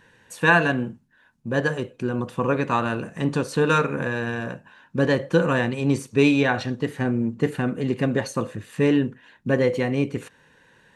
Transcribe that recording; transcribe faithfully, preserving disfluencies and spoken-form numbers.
بس فعلا بدأت لما اتفرجت على الانترستيلر بدأت تقرا يعني ايه نسبية عشان تفهم تفهم ايه اللي كان بيحصل في الفيلم. بدأت يعني ايه